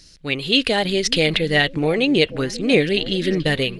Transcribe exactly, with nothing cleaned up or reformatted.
When he got his canter that morning, it was nearly even budding.